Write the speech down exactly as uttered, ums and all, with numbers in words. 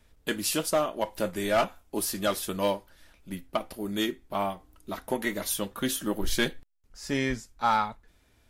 Émission ça, ou attendez au signal sonore, li patronné par la congrégation Christ le Rocher. C'est à